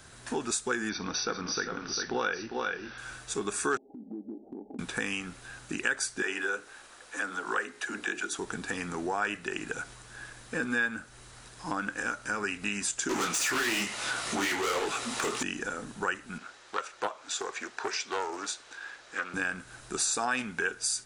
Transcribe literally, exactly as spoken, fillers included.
We'll display these on a seven-segment display. So the first will contain the X data, and the right two digits will contain the Y data. And then on L E Ds two and three, we will put the uh, right and left buttons. So if you push those, and then the sign bits,